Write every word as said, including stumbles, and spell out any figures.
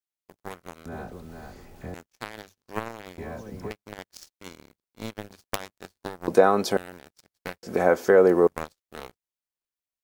on that. On that. And China's growing at breakneck speed. Even despite this global downturn, it's expected to have fairly robust growth.